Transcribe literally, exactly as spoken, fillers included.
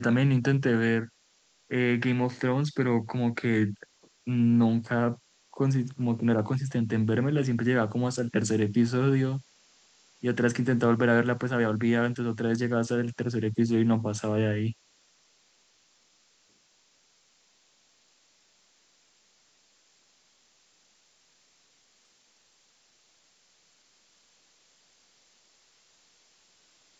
También intenté ver eh, Game of Thrones, pero como que nunca, consi- como que no era consistente en vérmela, siempre llegaba como hasta el tercer episodio y otra vez que intentaba volver a verla pues había olvidado, entonces otra vez llegaba hasta el tercer episodio y no pasaba de ahí.